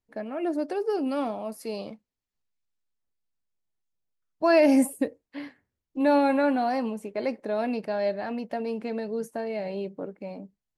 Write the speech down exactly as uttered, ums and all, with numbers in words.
¿no? Los otros dos no, ¿o sí? Pues, no, no, no, de música electrónica, a ver, a mí también que me gusta de ahí, porque